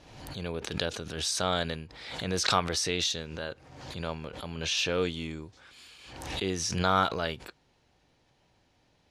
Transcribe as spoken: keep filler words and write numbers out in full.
you know, with the death of their son, and and this conversation that, you know, I'm I'm gonna show you is not like